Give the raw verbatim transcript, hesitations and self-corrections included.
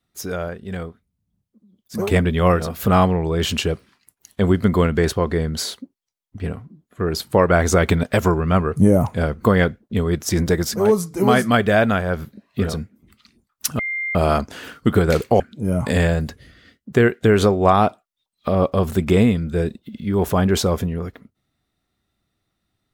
It's, uh, you know, it's in Camden Yards, you know, a phenomenal relationship. And we've been going to baseball games, you know, for as far back as I can ever remember. Yeah. Uh, going out, you know, we had season tickets. It my, was, it my, was, my dad and I have, you know, uh, we go to that all. Yeah. And there, there's a lot uh, of the game that you will find yourself and you're like,